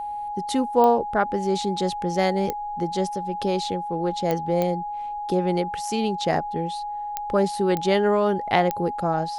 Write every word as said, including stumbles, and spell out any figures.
The twofold proposition just presented, the justification for which has been given in preceding chapters, points to a general and adequate cause.